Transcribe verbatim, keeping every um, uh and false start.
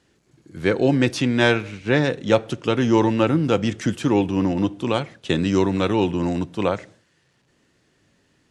Ve o metinlere yaptıkları yorumların da bir kültür olduğunu unuttular. Kendi yorumları olduğunu unuttular.